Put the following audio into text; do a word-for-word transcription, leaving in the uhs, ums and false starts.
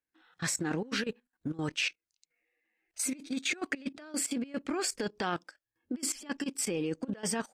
а снаружи ночь. Светлячок летал себе просто так, без всякой цели, куда захочет.